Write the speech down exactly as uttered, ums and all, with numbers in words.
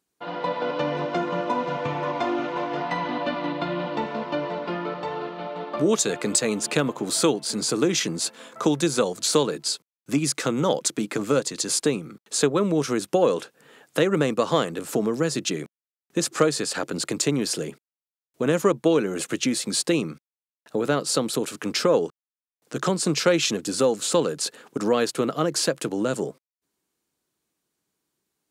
Water contains chemical salts in solutions called dissolved solids. These cannot be converted to steam, so when water is boiled, they remain behind and form a residue. This process happens continuously. Whenever a boiler is producing steam, and without some sort of control, the concentration of dissolved solids would rise to an unacceptable level.